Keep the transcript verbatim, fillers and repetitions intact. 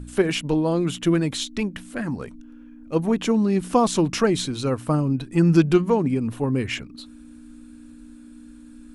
fish belongs to an extinct family, of which only fossil traces are found in the Devonian formations.